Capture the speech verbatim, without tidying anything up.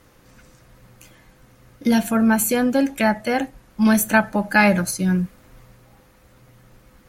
La formación del cráter muestra poca erosión.